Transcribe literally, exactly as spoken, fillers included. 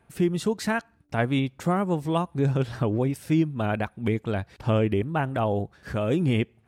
phim xuất sắc. Tại vì travel vlogger là quay phim mà đặc biệt là thời điểm ban đầu khởi nghiệp